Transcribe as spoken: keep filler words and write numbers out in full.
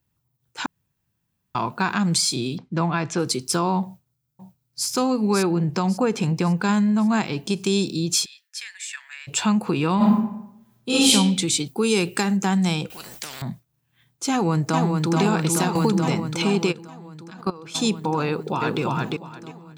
头甲暗时拢爱做一组，所有的运动过程中间拢爱会记得维持正常的喘气哦。以上就是几个简单的运动，这运动除了会使训练体力，还有肺部的活量。